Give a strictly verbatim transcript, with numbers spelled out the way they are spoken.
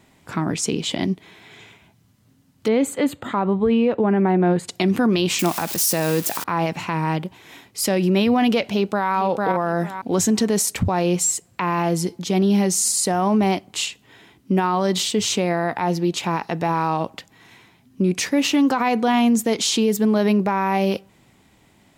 conversation. This is probably one of my most informational episodes I have had, so you may want to get paper out paper or out. listen to this twice, as Jenny has so much knowledge to share as we chat about nutrition guidelines that she has been living by,